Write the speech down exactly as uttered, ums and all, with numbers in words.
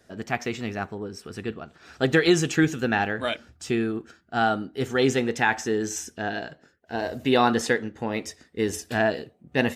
The taxation example was was a good one. Like there is a truth of the matter right. to um, if raising the taxes uh, uh, beyond a certain point is uh, beneficial